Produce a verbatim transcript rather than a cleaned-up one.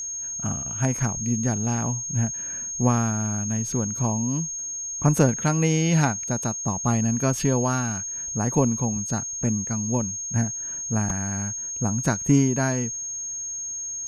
ให้ข่าวยืนยันแล้วนะฮะว่าในส่วนของคอนเสิร์ตครั้งนี้หากจะจัดต่อไปนั้นก็เชื่อว่าหลายคนคงจะเป็นกังวลนะฮะและหลังจากที่ได้